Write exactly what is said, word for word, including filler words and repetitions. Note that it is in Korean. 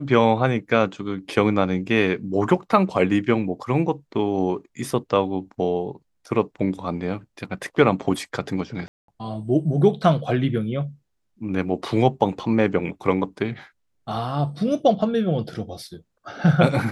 병 하니까 조금 기억나는 게 목욕탕 관리병 뭐 그런 것도 있었다고 뭐 들어본 것 같네요. 약간 특별한 보직 같은 것 중에서. 아, 목, 목욕탕 관리병이요? 네, 뭐 붕어빵 판매병 뭐 그런 것들. 아, 붕어빵 판매병은 들어봤어요.